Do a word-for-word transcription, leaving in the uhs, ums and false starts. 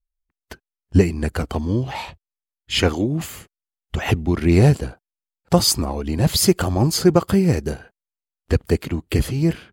لأنك طموح، شغوف، تحب الريادة، تصنع لنفسك منصب قيادة، تبتكر الكثير